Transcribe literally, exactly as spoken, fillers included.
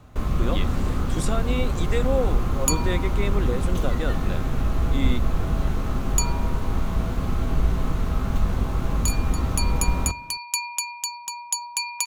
예. 두산이 이대로 롯데에게 게임을 내준다면 네. 이